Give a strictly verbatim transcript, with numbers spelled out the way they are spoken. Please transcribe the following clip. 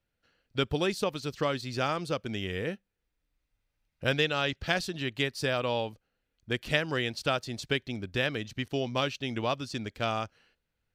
The police officer throws his arms up in the air, and then a passenger gets out of the Camry and starts inspecting the damage before motioning to others in the car